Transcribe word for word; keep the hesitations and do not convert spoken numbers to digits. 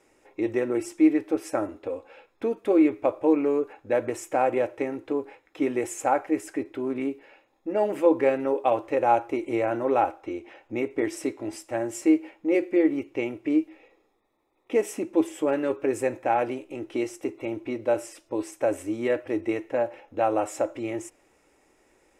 e dello Espírito Santo. Tutto il popolo deve stare attento che le sacre scritture non vengano alterate e annullate, né per circostanze, né per i tempi che si possono presentare in questi tempi d'apostasia predetta dalla sapienza.